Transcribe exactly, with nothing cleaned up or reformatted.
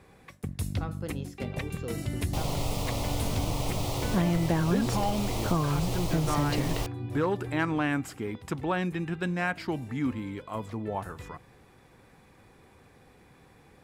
Companies can also do some. I am balanced, this home is calm, custom designed, and centered. Built and landscaped to blend into the natural beauty of the waterfront.